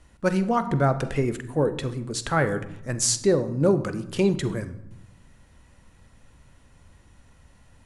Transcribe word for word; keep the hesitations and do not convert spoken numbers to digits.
But he walked about the paved court till he was tired, and still nobody came to him.